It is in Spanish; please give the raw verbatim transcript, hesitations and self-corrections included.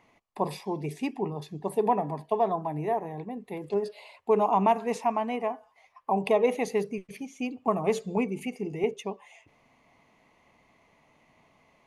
por sus discípulos. Entonces, bueno, por toda la humanidad realmente. Entonces, bueno, amar de esa manera, aunque a veces es difícil, bueno, es muy difícil de hecho,